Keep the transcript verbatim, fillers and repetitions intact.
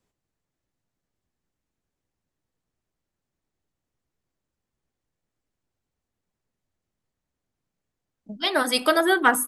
Bueno, sí conoces bastante.